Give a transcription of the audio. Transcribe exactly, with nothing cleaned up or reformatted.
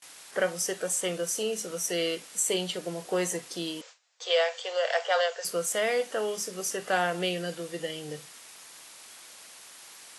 pra você tá sendo assim, se você sente alguma coisa que, que é aquilo, aquela é a pessoa certa, ou se você tá meio na dúvida ainda.